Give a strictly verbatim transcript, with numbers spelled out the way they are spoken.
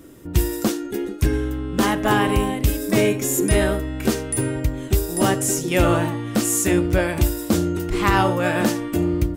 My body makes milk. What's your superpower?